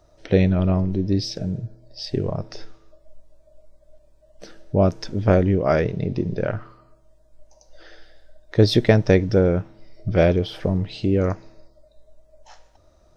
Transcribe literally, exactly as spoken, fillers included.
playing around with this and see what what value I need in there, because you can take the values from here